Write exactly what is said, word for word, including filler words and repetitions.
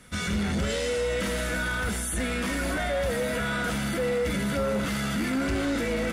When I see you later, baby, you